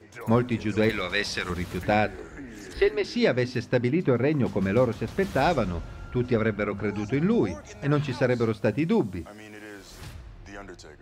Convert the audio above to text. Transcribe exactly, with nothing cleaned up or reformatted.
molti giudei lo avessero rifiutato. Se il Messia avesse stabilito il regno come loro si aspettavano, tutti avrebbero creduto in lui e non ci sarebbero stati dubbi.